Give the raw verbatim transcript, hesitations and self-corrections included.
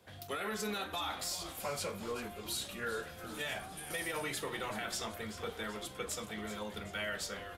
Whatever's in that box. Find something really obscure. Yeah, maybe on weeks where we don't have something to put there, we'll just put something really old and embarrassing.